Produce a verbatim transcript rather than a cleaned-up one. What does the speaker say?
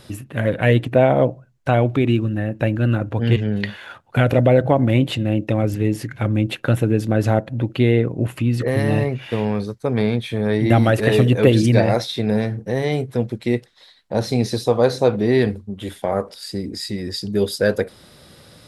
Aí que tá, tá o perigo, né? Tá enganado, porque Uhum. o cara trabalha com a mente, né? Então, às vezes, a mente cansa às vezes mais rápido do que o físico, É, né? então, exatamente. Ainda Aí mais questão de é, é o T I, né? desgaste, né? É, então, porque assim, você só vai saber de fato se, se, se deu certo